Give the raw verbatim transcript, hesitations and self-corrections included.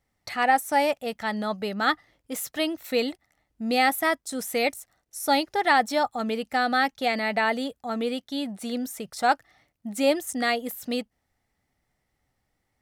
अठार सय एकानब्बेमा स्प्रिङफिल्ड, म्यासाचुसेट्स, संयुक्त राज्य अमेरिकामा क्यानाडाली अमेरिकी जिम शिक्षक जेम्स नाइस्मिथ